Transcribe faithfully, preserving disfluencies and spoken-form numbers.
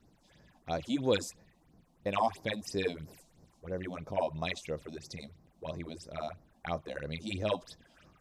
Uh, he was an offensive, whatever you want to call it, maestro for this team while he was uh, out there. I mean, he helped